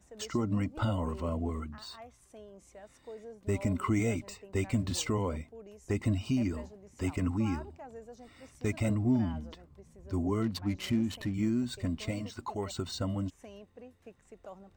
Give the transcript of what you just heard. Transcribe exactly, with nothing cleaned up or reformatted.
extraordinary power of our words. They can create, they can destroy, they can heal, they can heal, they can wound. The words we choose to use can change the course of someone's